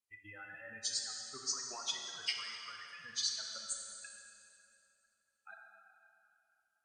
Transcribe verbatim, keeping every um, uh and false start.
India, and it just got, it was like watching the train wreck, and it just kept unfolding.